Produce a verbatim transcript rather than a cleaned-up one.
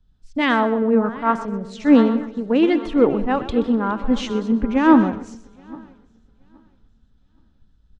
Now, when we were crossing the stream, he waded through it without taking off his shoes and pajamas.